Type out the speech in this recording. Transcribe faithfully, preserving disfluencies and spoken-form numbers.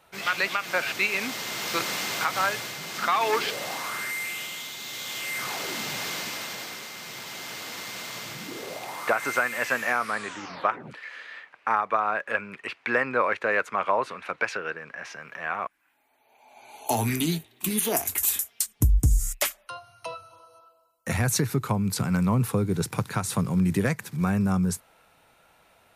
Man verstehen. So, Harald, Rausch. Das ist ein S N R, meine Lieben, wa? Aber ähm, ich blende euch da jetzt mal raus und verbessere den S N R. Omni direkt. Herzlich willkommen zu einer neuen Folge des Podcasts von Omni direkt. Mein Name ist